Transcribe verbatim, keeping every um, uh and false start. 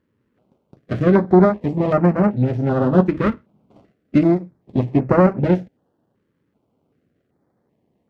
La primera lectura es muy amena, no es una dramática, y la escritora es